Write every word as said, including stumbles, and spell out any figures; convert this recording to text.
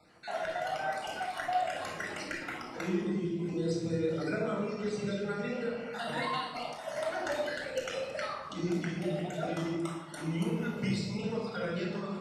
Ini supaya ada orang yang sedang nanti ini ini ini bisnis ada dia tuh